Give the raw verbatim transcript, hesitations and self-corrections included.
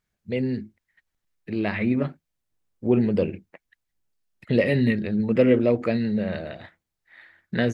من اللعيبة والمدرب، لأن المدرب لو كان آه، نزل